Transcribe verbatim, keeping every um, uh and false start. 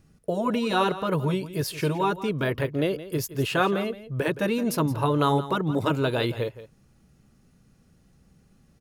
ODR पर हुई इस शुरुआती बैठक ने इस दिशा में बेहतरीन संभावनाओं पर मुहर लगाई है।